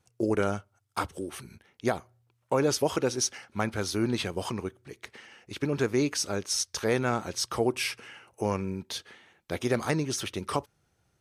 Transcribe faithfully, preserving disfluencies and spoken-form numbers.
oder abrufen. Ja, Oilers Woche, das ist mein persönlicher Wochenrückblick. Ich bin unterwegs als Trainer, als Coach und da geht einem einiges durch den Kopf.